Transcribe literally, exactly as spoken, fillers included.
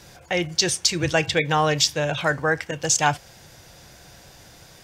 I just too would like to acknowledge the hard work that the staff